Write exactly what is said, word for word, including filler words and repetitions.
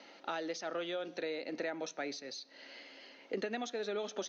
al desarrollo entre, entre ambos países. Entendemos que desde luego es positivo